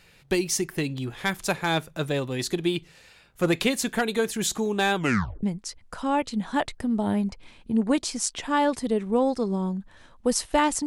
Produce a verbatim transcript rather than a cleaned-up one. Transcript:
basic thing you have to have available. It's going to be for the kids who currently go through school now. Cart and hut combined, in which his childhood had rolled along, was fastened